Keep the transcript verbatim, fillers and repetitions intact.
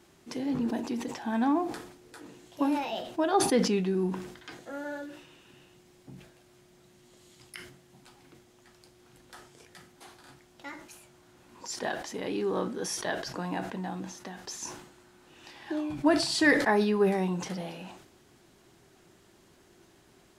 Did you went through the tunnel? Okay. What, what else did you do? Um. Steps. Steps, yeah, you love the steps, going up and down the steps. Yeah. What shirt are you wearing today?